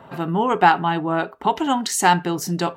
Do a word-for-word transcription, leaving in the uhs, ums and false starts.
For more about my work, pop along to sam bilton dot